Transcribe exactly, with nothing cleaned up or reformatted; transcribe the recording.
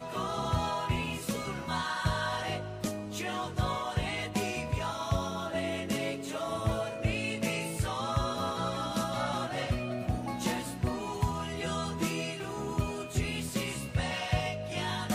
Cori sul mare, c'è odore di viole nei giorni di sole, un cespuglio di luci si specchiano.